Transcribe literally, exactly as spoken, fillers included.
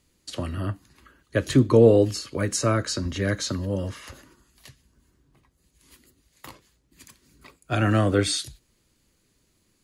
This one, huh? Got two golds, White Sox and Jackson Wolf. I don't know, there's